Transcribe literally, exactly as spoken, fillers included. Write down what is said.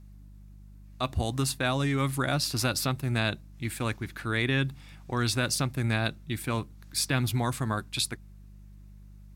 uphold this value of rest? Is that something that you feel like we've created, or is that something that you feel stems more from our just the